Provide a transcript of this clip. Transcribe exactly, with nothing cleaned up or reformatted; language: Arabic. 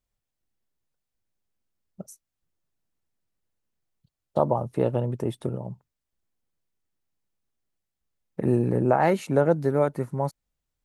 بس طبعا في اغاني بتعيش طول العمر. اللي عايش لغايه دلوقتي في مصر